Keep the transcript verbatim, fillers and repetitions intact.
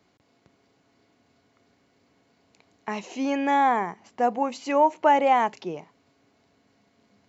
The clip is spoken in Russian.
афина с тобой все в порядке